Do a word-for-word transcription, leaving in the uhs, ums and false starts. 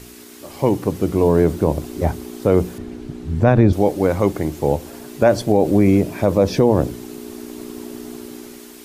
the hope of the glory of God. Yeah. So that is what we're hoping for. That's what we have assurance.